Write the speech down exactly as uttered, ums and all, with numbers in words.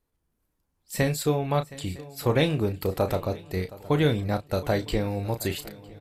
戦争末期、ソ連軍と戦って捕虜になった体験を持つ人。